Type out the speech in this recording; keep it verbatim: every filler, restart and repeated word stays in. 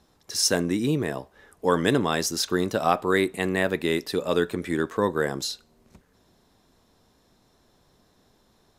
to send the email, or minimize the screen to operate and navigate to other computer programs.